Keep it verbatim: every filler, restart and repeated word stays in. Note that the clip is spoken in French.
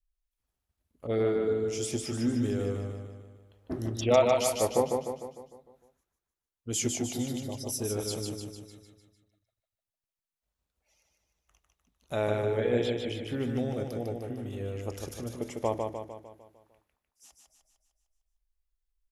Euh, je sais plus, mais euh, Ninja, là, je sais pas quoi. Monsieur Cooking, non, ça c'est la version. Euh, ouais, j'ai j'ai plus le nom, honnêtement, non plus, mais euh, je vois très très bien de quoi tu parles.